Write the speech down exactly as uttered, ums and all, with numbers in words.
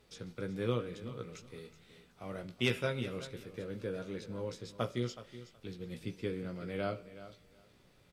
Los emprendedores, ¿no?, de los que ahora empiezan y a los que efectivamente darles nuevos espacios les beneficia de una manera